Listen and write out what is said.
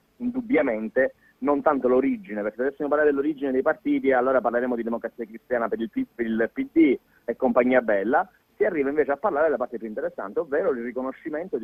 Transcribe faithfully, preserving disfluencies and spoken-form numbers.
indubbiamente non tanto l'origine, perché se dovessimo parlare dell'origine dei partiti allora parleremo di Democrazia Cristiana per il, per il P D e compagnia bella. Si arriva invece a parlare della parte più interessante, ovvero il riconoscimento di